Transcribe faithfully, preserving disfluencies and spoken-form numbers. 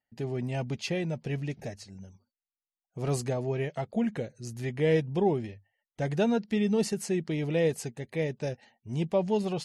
его необычайно привлекательным. В разговоре Акулька сдвигает брови, тогда над переносицей появляется какая-то не по возрасту